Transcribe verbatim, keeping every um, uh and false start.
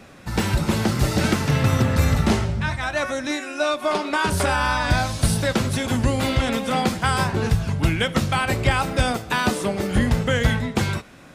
I got every little love on my side. Step into the room and I don't hide. Well, everybody got their eyes on you, baby.